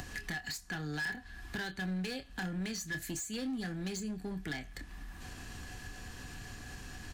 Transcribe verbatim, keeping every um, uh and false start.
estel·lar, però també el més deficient i el més incomplet.